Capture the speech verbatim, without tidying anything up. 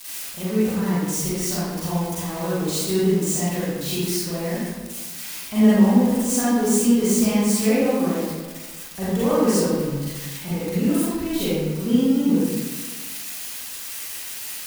Every eye was fixed on the tall tower which stood in the center of the chief square, and the moment the sun was seen to stand straight over it, a door was opened, and a beautiful pigeon gleaming with